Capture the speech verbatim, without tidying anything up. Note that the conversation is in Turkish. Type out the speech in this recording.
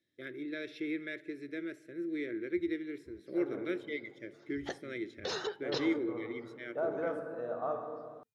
Yani illa şehir merkezi demezseniz bu yerlere gidebilirsiniz. Oradan da şeye geçer, Gürcistan'a geçer. Bence iyi olur yani, iyi bir seyahat olur. Ya biraz e, abi